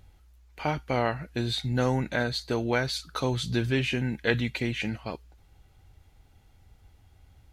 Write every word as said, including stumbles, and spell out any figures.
Papar is known as the West Coast Division education hub.